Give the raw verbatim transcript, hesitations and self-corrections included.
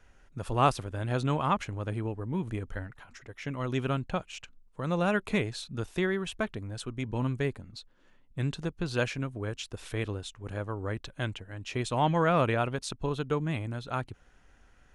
The philosopher, then, has no option whether he will remove the apparent contradiction or leave it untouched, for in the latter case the theory respecting this would be bonum vacans, into the possession of which the fatalist would have a right to enter and chase all morality out of its supposed domain as occupied.